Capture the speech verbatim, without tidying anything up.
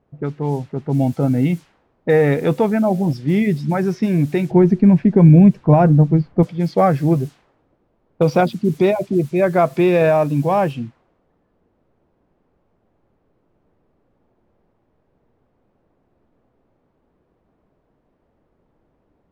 que eu tô, que eu tô montando aí. É, eu tô vendo alguns vídeos, mas assim, tem coisa que não fica muito claro, então por isso que eu tô pedindo sua ajuda. Então você acha que P H P é a linguagem?